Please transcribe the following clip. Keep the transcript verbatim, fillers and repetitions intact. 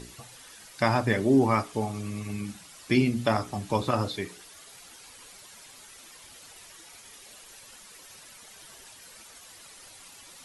cajas de agujas, con pintas, con cosas así.